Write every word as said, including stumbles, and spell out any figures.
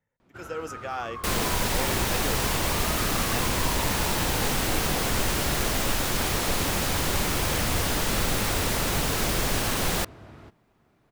Because there was a guy.